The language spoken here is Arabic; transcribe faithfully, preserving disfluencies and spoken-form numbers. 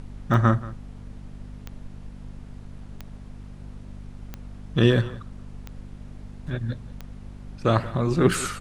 اها. ايه. صح مظبوط.